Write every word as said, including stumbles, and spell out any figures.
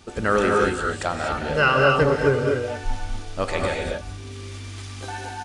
An early version of combat. No, that's never clear. Okay, good.